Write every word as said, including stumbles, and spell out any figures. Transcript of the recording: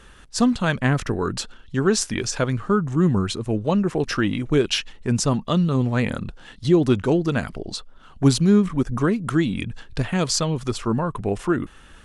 Sometime afterwards, Eurystheus, having heard rumors of a wonderful tree which, in some unknown land, yielded golden apples, was moved with great greed to have some of this remarkable fruit.